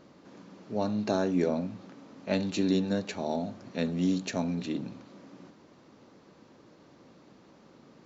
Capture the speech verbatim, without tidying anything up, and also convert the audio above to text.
Wang Dayuan Angelina Choy and Wee Chong Jin